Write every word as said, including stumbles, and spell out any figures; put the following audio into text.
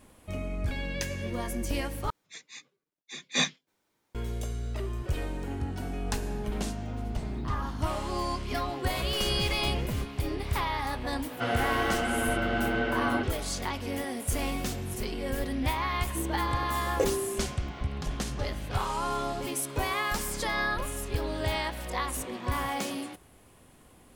Wasn't here for I hope you're waiting in heaven for us. I wish I could take to you the next bus. With all these questions you left us behind.